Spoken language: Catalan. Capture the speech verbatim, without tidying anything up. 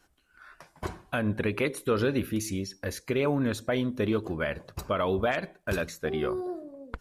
Entre aquests dos edificis es crea un espai interior cobert, però obert a l'exterior.